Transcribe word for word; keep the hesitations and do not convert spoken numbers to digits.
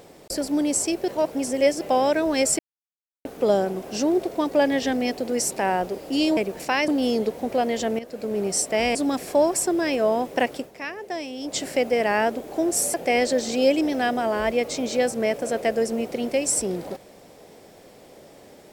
Os municípios eles elaboram esse plano, junto com o planejamento do Estado e o faz unindo com o planejamento do Ministério, uma força maior para que cada ente federado com estratégias de eliminar a malária e atingir as metas até dois mil e trinta e cinco.